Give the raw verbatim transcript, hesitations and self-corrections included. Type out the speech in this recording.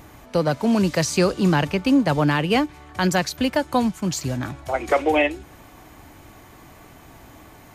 director de comunicació i màrqueting de Bonaria, ens explica com funciona. En cap moment